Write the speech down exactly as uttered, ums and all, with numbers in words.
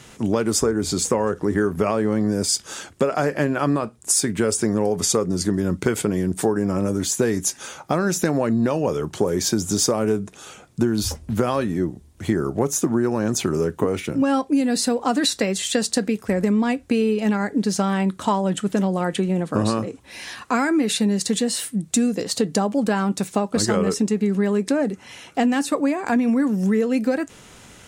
legislators historically here valuing this. But I, and I'm not suggesting that all of a sudden there's going to be an epiphany in forty-nine other states. I don't understand why no other place has decided there's value here. What's the real answer to that question? Well, you know, so other states, just to be clear, there might be an art and design college within a larger university. Uh-huh. Our mission is to just do this, to double down, to focus on this, it. and to be really good. And that's what we are. I mean, we're really good at